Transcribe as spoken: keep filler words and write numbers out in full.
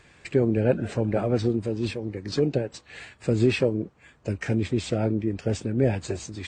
Störung der Rentenform, der Arbeitslosenversicherung, der Gesundheitsversicherung, dann kann ich nicht sagen, die Interessen der Mehrheit setzen sich